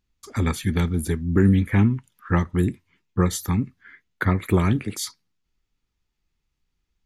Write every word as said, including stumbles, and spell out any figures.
a las ciudades de Birmingham, Rugby, Preston, Carlisle.